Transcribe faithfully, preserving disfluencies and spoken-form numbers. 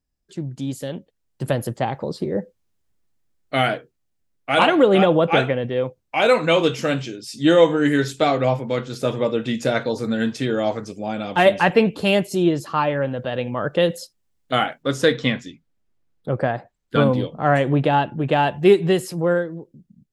two decent defensive tackles here. All right. I don't, I don't really know I, what they're going to do. I don't know the trenches. You're over here spouting off a bunch of stuff about their D tackles and their interior offensive line options. I, I think Kancey is higher in the betting markets. All right, let's take Kancey. Okay. Done Boom. Deal. All right, we got we got this. We're